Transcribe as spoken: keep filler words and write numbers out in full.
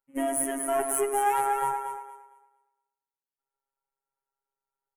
Dose maximum.